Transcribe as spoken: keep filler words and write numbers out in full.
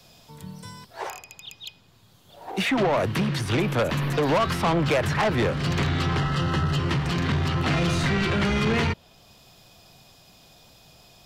If you are a deep sleeper, the rock song gets heavier. I see a red